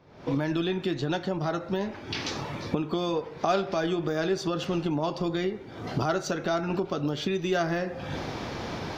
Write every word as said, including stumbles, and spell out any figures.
Mandolin के जनक हैं भारत में। उनको अल्प आयु बयालीस वर्ष में उनकी मौत हो गई। भारत सरकार ने उनको पद्मश्री दिया है।